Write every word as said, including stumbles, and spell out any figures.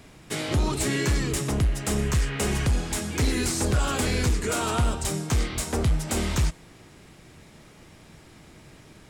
Пути и Сталинград.